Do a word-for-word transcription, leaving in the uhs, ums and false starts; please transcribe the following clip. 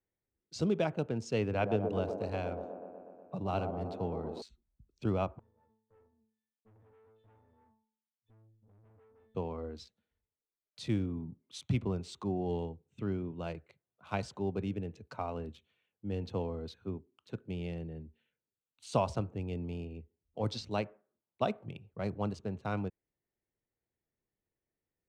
So let me back up and say that I've been blessed to have a lot of mentors throughout doors to s- people in school through like high school, but even into college, mentors who took me in and saw something in me or just like liked me, right? Wanted to spend time with